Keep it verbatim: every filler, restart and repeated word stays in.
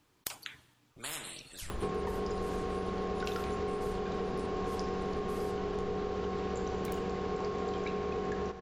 Manny is remembered.